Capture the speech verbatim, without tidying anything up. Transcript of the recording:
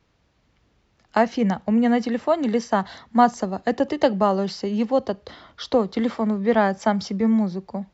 афина у меня на телефоне лиса массава это ты так балуешься его то что телефон выбирает сам себе музыку